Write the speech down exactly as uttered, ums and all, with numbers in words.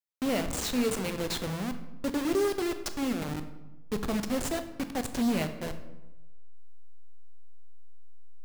Yes, she is an Englishwoman, with a little of an Italian. The Contessa di Castagneto.